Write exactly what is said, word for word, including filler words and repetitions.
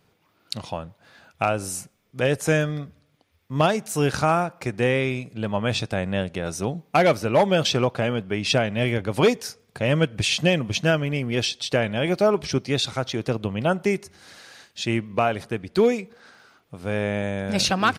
נכון. אז בעצם, מה היא צריכה כדי לממש את האנרגיה הזו? אגב, זה לא אומר שלא קיימת באישה אנרגיה גברית, קיימת בשנינו, בשני המינים יש את שתי האנרגיות האלו, פשוט יש אחת שהיא יותר דומיננטית, שהיא באה לכדי ביטוי, ו... נשמה